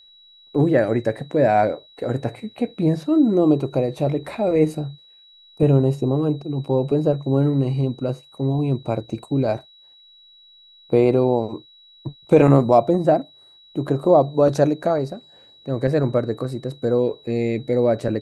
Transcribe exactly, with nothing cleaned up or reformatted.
Uy, ahorita que pueda, que ahorita que, que pienso, no me tocaría echarle cabeza, pero en este momento no puedo pensar como en un ejemplo así como bien particular, pero, pero no voy a pensar, yo creo que voy a, voy a echarle cabeza, tengo que hacer un par de cositas, pero, eh, pero voy a echarle